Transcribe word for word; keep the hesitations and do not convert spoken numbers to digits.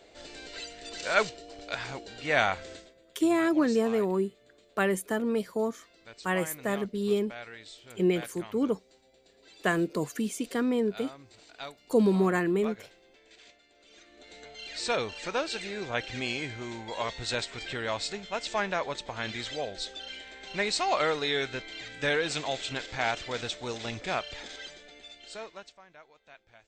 Uh, uh, yeah. ¿Qué hago el día de hoy para estar mejor, para estar bien en el futuro, tanto físicamente como moralmente? So, for those of you like me who are possessed with curiosity, let's find out what's behind these walls. Now, you saw earlier that there is an alternate path where this will link up. So, let's find out what that path